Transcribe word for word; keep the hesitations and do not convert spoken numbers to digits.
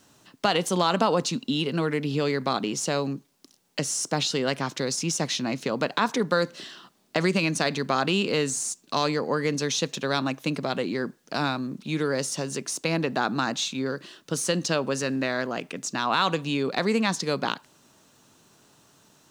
But it's a lot about what you eat in order to heal your body. So especially like after a C-section, I feel. But after birth, everything inside your body is, all your organs are shifted around. Like, think about it. Your um, uterus has expanded that much. Your placenta was in there. Like, it's now out of you. Everything has to go back.